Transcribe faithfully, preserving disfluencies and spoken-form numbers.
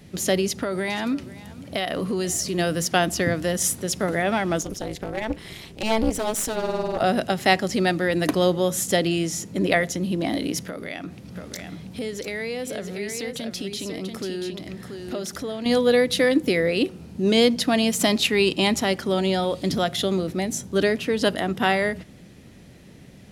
Studies program, uh, who is, you know, the sponsor of this this program, our Muslim Studies program, and he's also a, a faculty member in the Global Studies in the Arts and Humanities program. program. His areas His of areas research and of teaching research include, and teaching include post-colonial literature and theory, mid-twentieth century anti-colonial intellectual movements, literatures of empire,